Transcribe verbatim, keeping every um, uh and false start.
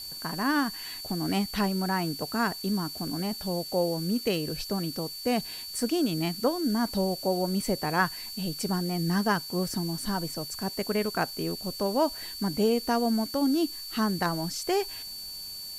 だからこのねタイムラインとか今このね投稿を見ている人にとって次にねどんな投稿を見せたら、えー、一番ね長くそのサービスを使ってくれるかっていうことを、まあ、データをもとに判断をして